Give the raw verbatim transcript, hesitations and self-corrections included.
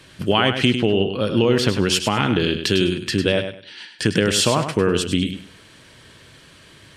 why people, uh, lawyers have responded to, to that, to their software as be